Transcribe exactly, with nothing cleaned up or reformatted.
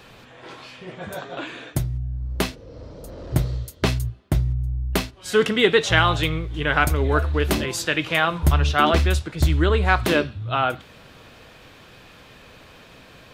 So it can be a bit challenging, you know, having to work with a Steadicam on a shot like this, because you really have to uh,